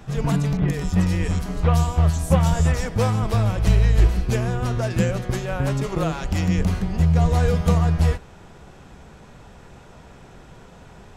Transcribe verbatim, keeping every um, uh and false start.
Тематик неси, Господи, помоги, не одолеют меня эти враги. Николаю Годни.